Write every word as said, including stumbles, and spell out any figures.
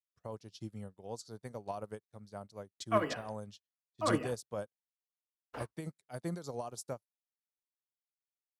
approach achieving your goals, because I think a lot of it comes down to like to oh, a yeah. challenge to oh, do yeah. this. But I think I think there's a lot of stuff